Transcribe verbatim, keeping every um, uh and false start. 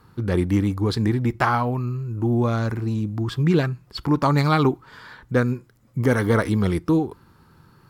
dari diri gue sendiri di tahun dua ribu sembilan, sepuluh tahun yang lalu. Dan gara-gara email itu